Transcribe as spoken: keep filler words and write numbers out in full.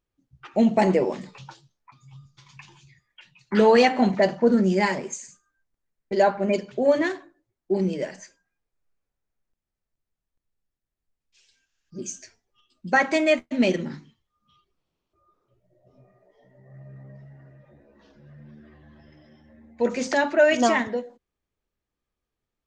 un pan de bono. Lo voy a comprar por unidades. Le voy a poner una unidad. Listo. Va a tener merma. Porque estoy aprovechando. No.